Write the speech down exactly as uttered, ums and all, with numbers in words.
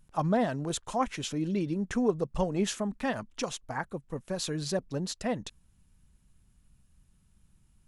A man was cautiously leading two of the ponies from camp just back of Professor Zeppelin's tent.